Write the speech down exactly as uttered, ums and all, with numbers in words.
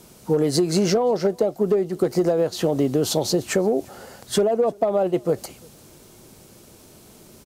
Pour les exigeants, jetez un coup d'œil du côté de la version des deux cent sept chevaux, cela doit pas mal dépoter.